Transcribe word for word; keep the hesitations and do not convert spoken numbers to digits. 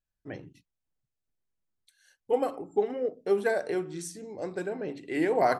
Como, como eu já eu disse anteriormente, eu